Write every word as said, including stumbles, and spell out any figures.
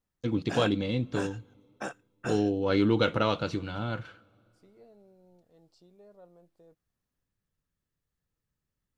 ¿Algún tipo de alimento? ¿O hay un lugar para vacacionar? Sí, en, en Chile realmente